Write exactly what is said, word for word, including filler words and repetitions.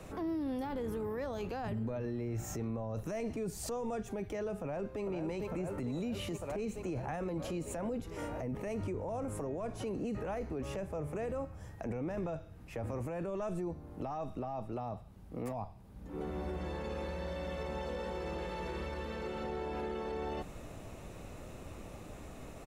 Mmm, that is really good. Bellissimo. Thank you so much, Michaela, for helping me make this delicious, tasty ham and cheese sandwich. And thank you all for watching Eat Right with Chef Alfredo. And remember, Chef Alfredo loves you. Love, love, love. Mwah.